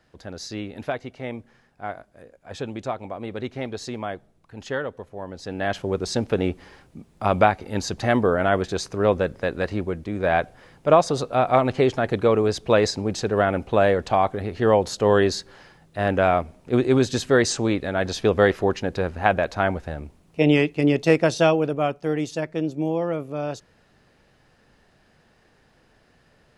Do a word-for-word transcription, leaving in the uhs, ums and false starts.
Tennessee. In fact, he came, uh, I shouldn't be talking about me, but he came to see my concerto performance in Nashville with the symphony uh, back in September, and I was just thrilled that, that, that he would do that. But also, uh, on occasion, I could go to his place, and we'd sit around and play or talk or hear old stories, and uh, it, it was just very sweet, and I just feel very fortunate to have had that time with him. Can you, can you take us out with about thirty seconds more of... Uh